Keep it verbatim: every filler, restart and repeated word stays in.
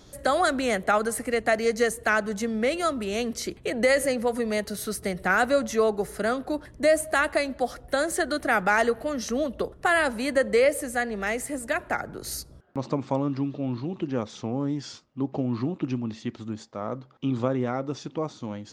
Gestão Ambiental da Secretaria de Estado de Meio Ambiente e Desenvolvimento Sustentável, Diogo Franco, destaca a importância do trabalho conjunto para a vida desses animais resgatados. Nós estamos falando de um conjunto de ações no conjunto de municípios do estado em variadas situações.